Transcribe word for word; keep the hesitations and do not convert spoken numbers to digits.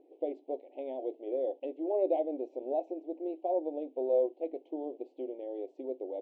Facebook and hang out with me there. And if you want to dive into some lessons with me, follow the link below, take a tour of the student area, see what the website